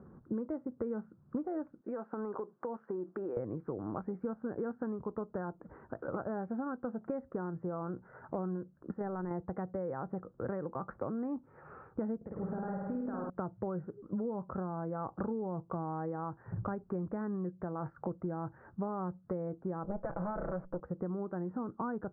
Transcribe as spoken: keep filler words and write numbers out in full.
Mitä sitten jos, mitä jos, jos on niin kuin tosi pieni summa? Siis jos, jos sä niin kuin toteat, sä sanoit tuossa, että keskiansio on, on sellainen, että käteen jää se reilu kaksi tonnia. Ja sitten kun sä lähdet siitä ottaa pois vuokraa ja ruokaa ja kaikkien kännykkälaskut ja vaatteet ja harrastukset ja muuta, niin se on aika